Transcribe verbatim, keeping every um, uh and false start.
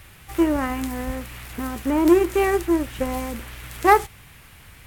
to anger, not many tears were shed. That